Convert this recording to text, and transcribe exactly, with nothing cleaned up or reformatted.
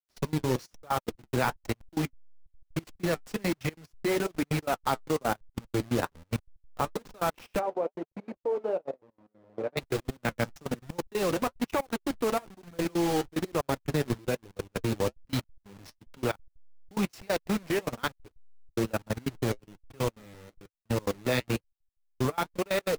nello strato di grazia in cui l'ispirazione di James Taylor veniva a trovarsi in quegli anni. Ma questa Shout at the People è veramente una canzone notevole, ma diciamo che tutto l'album lo vedeva mantenere un livello qualitativo altissimo di scrittura, cui si aggiungevano anche quella magnifica produzione del signor Lenny Rackler,